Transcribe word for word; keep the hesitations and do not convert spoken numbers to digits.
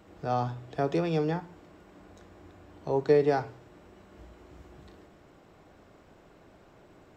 Rồi, theo tiếp anh em nhé. Ok chưa?